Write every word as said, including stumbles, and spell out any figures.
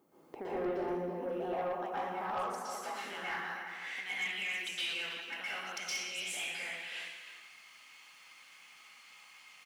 Paradigm Radio, I'm your host, Stephanie, and I'm here in studio with my co-host and news anchor,